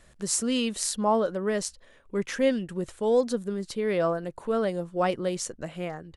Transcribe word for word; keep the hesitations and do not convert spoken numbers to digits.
The sleeves, small at the wrist, were trimmed with folds of the material and a quilling of white lace at the hand.